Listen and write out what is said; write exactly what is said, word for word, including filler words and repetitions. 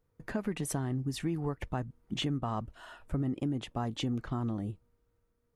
The cover design was reworked by Jim Bob from an image by Jim Connolly.